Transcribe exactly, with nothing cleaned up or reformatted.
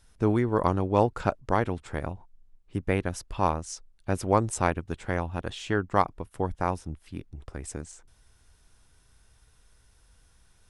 Though we were on a well-cut bridle trail, he bade us pause, as one side of the trail had a sheer drop of four thousand feet in places.